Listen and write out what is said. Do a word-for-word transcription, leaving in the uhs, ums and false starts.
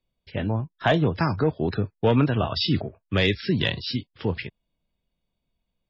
田光，还有大哥胡特，我们的老戏骨，每次演戏作品